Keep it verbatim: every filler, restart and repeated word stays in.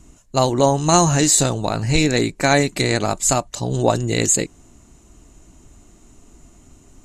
流浪貓喺上環禧利街嘅垃圾桶搵野食